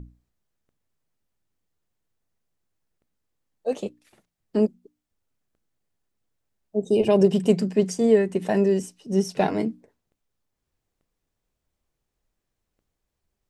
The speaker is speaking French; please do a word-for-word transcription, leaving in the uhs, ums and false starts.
Ok. Donc, ok, genre depuis que t'es tout petit, euh, t'es fan de, de Superman.